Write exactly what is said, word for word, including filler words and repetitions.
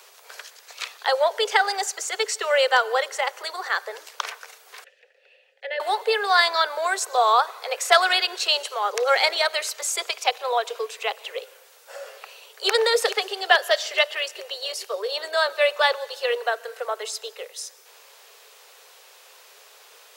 I won't be telling a specific story about what exactly will happen. And I won't be relying on Moore's Law, an accelerating change model, or any other specific technological trajectory. Even though thinking about such trajectories can be useful, and even though I'm very glad we'll be hearing about them from other speakers.